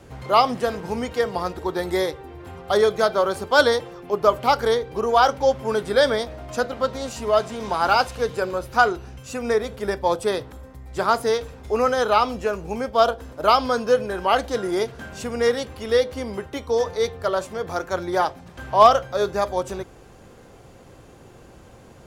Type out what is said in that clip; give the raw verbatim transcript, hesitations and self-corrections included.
राम जन्मभूमि के महंत को देंगे। अयोध्या दौरे से पहले उद्धव ठाकरे गुरुवार को पुणे जिले में छत्रपति शिवाजी महाराज के जन्मस्थल शिवनेरी किले पहुंचे, जहां से उन्होंने राम जन्मभूमि पर राम मंदिर निर्माण के लिए शिवनेरी किले की मिट्टी को एक कलश में भर कर लिया और अयोध्या पहुंचने